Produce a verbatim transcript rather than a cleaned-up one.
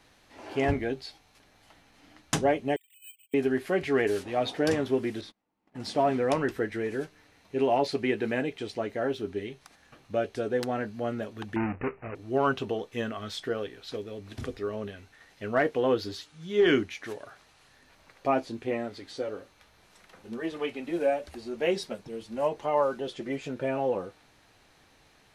canned goods. Right next to the refrigerator. The Australians will be installing their own refrigerator. It'll also be a Dometic, just like ours would be, but uh, they wanted one that would be uh, warrantable in Australia, so they'll put their own in. And right below is this huge drawer, pots and pans, et cetera. And the reason we can do that is the basement. There's no power distribution panel or